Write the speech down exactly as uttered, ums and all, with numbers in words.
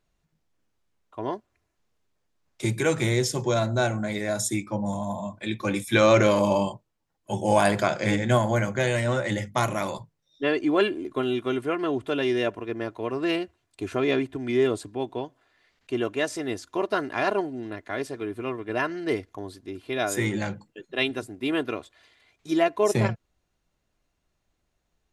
¿Cómo? Que creo que eso puede andar una idea así como el coliflor o, o, o alca- eh, no, bueno, ¿qué le llamamos? El espárrago. Me- Igual con el coliflor me gustó la idea porque me acordé que yo había visto un video hace poco que lo que hacen es cortan, agarran una cabeza de coliflor grande, como si te dijera de, Sí, la, de treinta centímetros, y la cortan sí.